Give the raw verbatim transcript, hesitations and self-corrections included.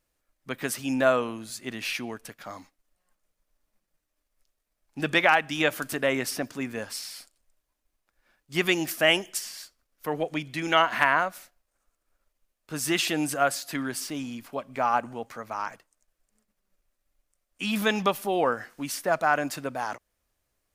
because he knows it is sure to come. The big idea for today is simply this: giving thanks for what we do not have positions us to receive what God will provide, even before we step out into the battle.